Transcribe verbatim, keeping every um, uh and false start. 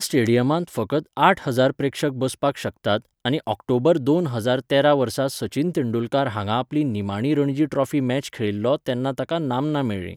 स्टेडियमांत फकत आठ हजार प्रेक्षक बसपाक शकतात आनी ऑक्टोबर दोन हजार तेरा वर्सा सचिन तेंडुलकार हांगा आपली निमाणी रणजी ट्रॉफी मॅच खेळिल्लो तेन्ना ताका नामना मेळ्ळी.